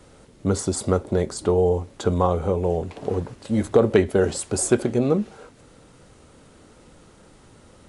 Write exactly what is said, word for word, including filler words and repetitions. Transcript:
Missus Smith next door to mow her lawn. Or you've got to be very specific in them.